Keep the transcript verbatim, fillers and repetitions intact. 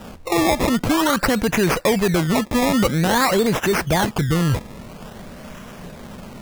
We had some cooler temperatures over the weekend, but now it is just back to being